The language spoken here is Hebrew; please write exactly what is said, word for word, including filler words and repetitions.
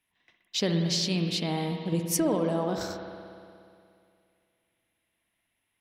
של נשים שריצו לאורך